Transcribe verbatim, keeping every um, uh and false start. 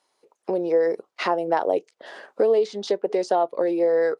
when you're having that like relationship with yourself, or you're